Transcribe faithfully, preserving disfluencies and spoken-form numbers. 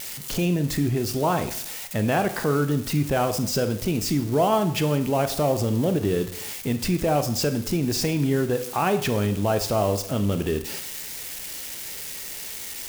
came into his life, and that occurred in two thousand seventeen. See, Ron joined Lifestyles Unlimited in two thousand seventeen, the same year that I joined Lifestyles Unlimited.